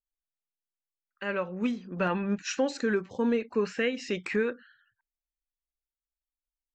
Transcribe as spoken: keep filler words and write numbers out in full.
Alors oui, bah, m- je pense que le premier conseil, c'est que